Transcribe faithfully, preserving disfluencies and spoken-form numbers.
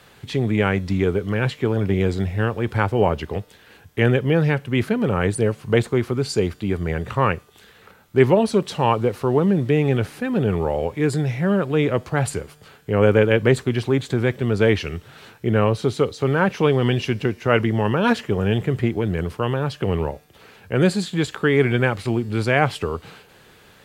teaching the idea that masculinity is inherently pathological and that men have to be feminized there basically for the safety of mankind. They've also taught that for women, being in a feminine role is inherently oppressive. You know, that, that basically just leads to victimization. You know, so so, so naturally women should try to be more masculine and compete with men for a masculine role. And this has just created an absolute disaster